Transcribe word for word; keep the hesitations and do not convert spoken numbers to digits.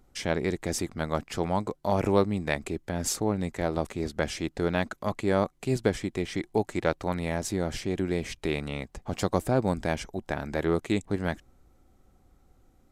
érkezik meg a csomag, arról mindenképpen szólni kell a kézbesítőnek, aki a kézbesítési okiraton jelzi a sérülés tényét. Ha csak a felbontás után derül ki, hogy meg